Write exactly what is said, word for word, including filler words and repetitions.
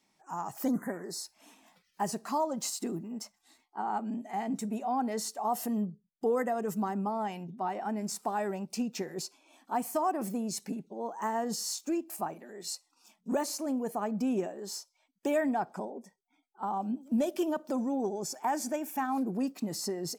uh, thinkers as a college student, um, and to be honest, often bored out of my mind by uninspiring teachers, I thought of these people as street fighters, wrestling with ideas, bare-knuckled, um, making up the rules as they found weaknesses